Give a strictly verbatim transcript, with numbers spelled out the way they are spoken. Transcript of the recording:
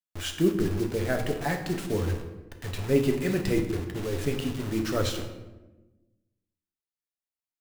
stupid that they have to act it for him, and to make him imitate them till they think he can be trusted.